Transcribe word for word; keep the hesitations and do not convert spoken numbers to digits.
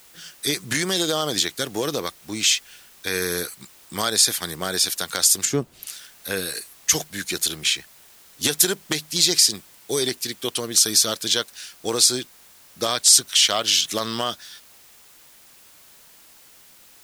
E, büyümeye de devam edecekler. Bu arada bak bu iş e, maalesef hani maaleseften kastım şu e, çok büyük yatırım işi. Yatırıp bekleyeceksin. O elektrikli otomobil sayısı artacak. Orası daha sık şarjlanma